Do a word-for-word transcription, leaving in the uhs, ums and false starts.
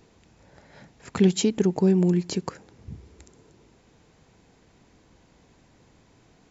включить другой мультик